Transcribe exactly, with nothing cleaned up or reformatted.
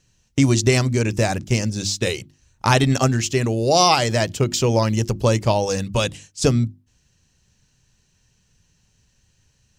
He was damn good at that at Kansas State. I didn't understand why that took so long to get the play call in, but some